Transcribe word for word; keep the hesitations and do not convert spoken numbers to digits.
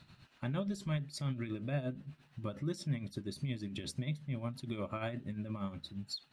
I know this might sound really bad, but listening to this music just makes me want to go hide in the mountains.